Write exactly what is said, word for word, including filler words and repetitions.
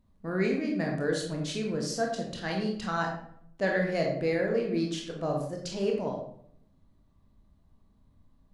Marie remembers when she was such a tiny tot that her head barely reached above the table.